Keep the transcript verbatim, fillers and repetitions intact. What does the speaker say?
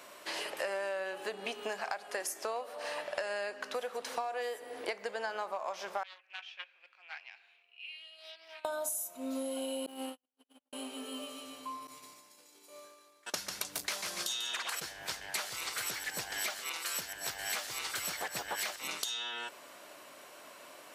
wybitnych artystów, których utwory jak gdyby na nowo ożywają w naszych wykonaniach.